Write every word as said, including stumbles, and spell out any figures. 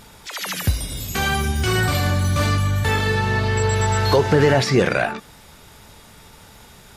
Cope de la Sierra.